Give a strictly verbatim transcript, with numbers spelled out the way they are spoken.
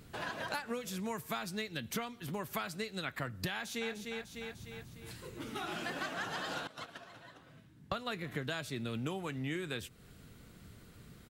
That roach is more fascinating than Trump, is more fascinating than a Kardashian. Unlike a Kardashian, though, no one knew this